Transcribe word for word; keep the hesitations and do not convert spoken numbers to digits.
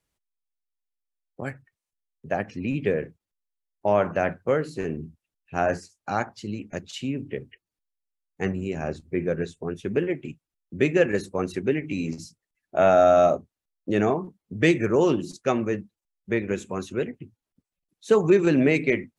But that leader or that person has actually achieved it. And he has bigger responsibility, bigger responsibilities, uh, you know, big roles come with big responsibility. So we will make it